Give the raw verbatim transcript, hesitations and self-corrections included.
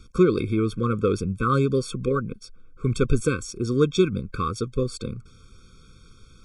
Clearly he was one of those invaluable subordinates whom to possess is a legitimate cause of boasting.